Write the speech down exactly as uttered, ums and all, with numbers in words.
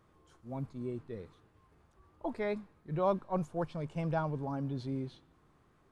twenty-eight days. Okay, your dog unfortunately came down with Lyme disease.